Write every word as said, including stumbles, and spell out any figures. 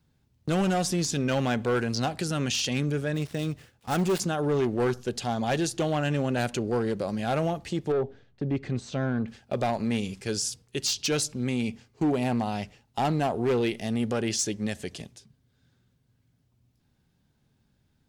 No one else needs to know my burdens, not because I'm ashamed of anything. I'm just not really worth the time. I just don't want anyone to have to worry about me. I don't want people to be concerned about me because it's just me. Who am I? I'm not really anybody significant.